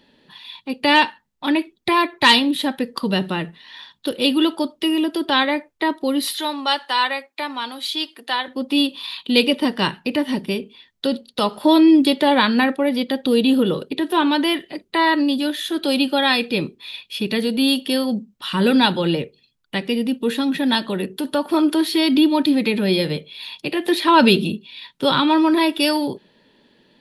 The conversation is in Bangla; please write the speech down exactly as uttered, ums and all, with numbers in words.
একটা অনেকটা টাইম সাপেক্ষ ব্যাপার। তো এগুলো করতে গেলে তো তার একটা পরিশ্রম বা তার একটা মানসিক তার প্রতি লেগে থাকা এটা থাকে। তো তখন যেটা রান্নার পরে যেটা তৈরি হলো এটা তো আমাদের একটা নিজস্ব তৈরি করা আইটেম। সেটা যদি কেউ ভালো না বলে, তাকে যদি প্রশংসা না করে, তো তখন তো সে ডিমোটিভেটেড হয়ে যাবে। এটা তো স্বাভাবিকই। তো আমার মনে হয় কেউ